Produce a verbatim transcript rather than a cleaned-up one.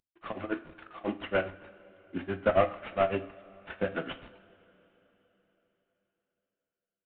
covered contrast with the dark flight feathers.